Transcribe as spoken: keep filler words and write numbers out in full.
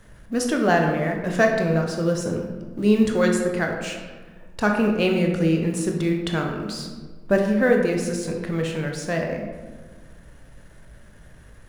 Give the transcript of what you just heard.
Mister Vladimir, affecting not to listen, leaned towards the couch, talking amiably in subdued tones, but he heard the assistant commissioner say,